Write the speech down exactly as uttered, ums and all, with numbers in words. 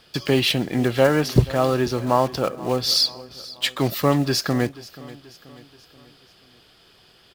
Participation in the various localities of Malta was to confirm this commitment.